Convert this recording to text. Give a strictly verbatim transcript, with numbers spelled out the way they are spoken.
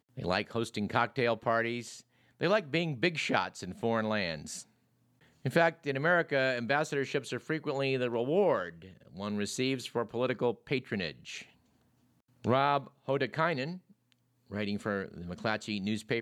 They like hosting cocktail parties. They like being big shots in foreign lands. In fact, in America, ambassadorships are frequently the reward one receives for political patronage. Rob Hodakainen, writing for the McClatchy newspaper,